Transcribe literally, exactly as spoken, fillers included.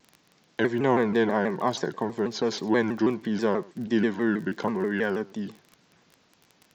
Every now and then I am asked at conferences when drone pizza delivery will become a reality.